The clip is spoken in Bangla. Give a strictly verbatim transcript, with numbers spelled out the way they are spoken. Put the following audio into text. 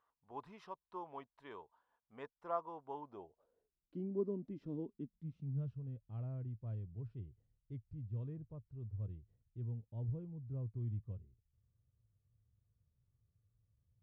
বোধিসত্ত্ব মৈত্রেয়, মেত্রাগ বৌদ কিংবদন্তি সহ একটি সিংহাসনে আড়াআড়ি পায়ে বসে একটি জলের পাত্র ধরে এবং অভয় মুদ্রাও তৈরি করে।